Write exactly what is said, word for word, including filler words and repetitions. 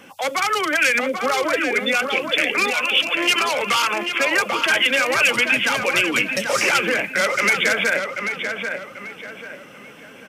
Obano hele ni mukura we ni atonche ni ma obano se ye kutaji ni wale be di sabo ni we o ti ase me chese me chese